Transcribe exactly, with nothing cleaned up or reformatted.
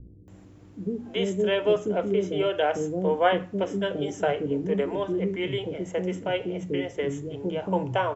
These travel aficionados provide personal insight into the most appealing and satisfying experiences in their hometown.